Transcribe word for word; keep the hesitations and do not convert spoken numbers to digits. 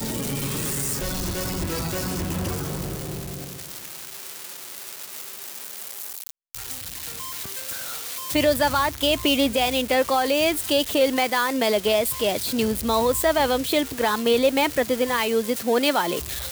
फिरोजाबाद के PD Jain inter college के खेल मैदान में लगे स्केच न्यूज महोत्सव एवं शिल्प ग्राम मेले में प्रतिदिन आयोजित होने वाले